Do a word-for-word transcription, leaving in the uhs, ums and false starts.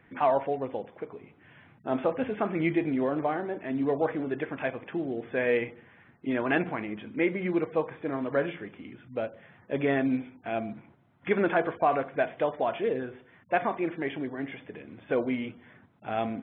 powerful results quickly. Um, so if this is something you did in your environment and you were working with a different type of tool, say, you know, an endpoint agent, maybe you would have focused in on the registry keys. But again, um, given the type of product that StealthWatch is, that's not the information we were interested in. So we um,